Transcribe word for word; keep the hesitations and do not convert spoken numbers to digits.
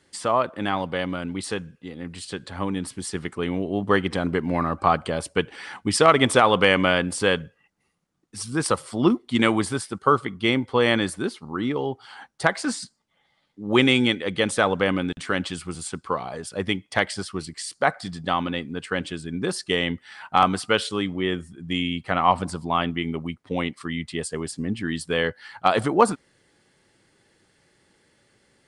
saw it in Alabama, and we said, you know, just to, to hone in specifically, and we'll, we'll break it down a bit more in our podcast, but we saw it against Alabama and said, is this a fluke? You know, was this the perfect game plan? Is this real? Texas winning against Alabama in the trenches was a surprise. I think Texas was expected to dominate in the trenches in this game, um, especially with the kind of offensive line being the weak point for U T S A with some injuries there. Uh, if it wasn't